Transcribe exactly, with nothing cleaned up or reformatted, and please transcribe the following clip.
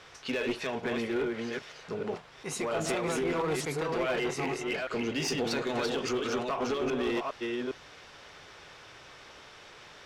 qu'il avait fait en plein milieu. Donc bon. Et c'est voilà, comme ça que le spectateur. Voilà, et, et, et, et comme je dis, c'est pour ça qu'on va dire que je, je pardonne les.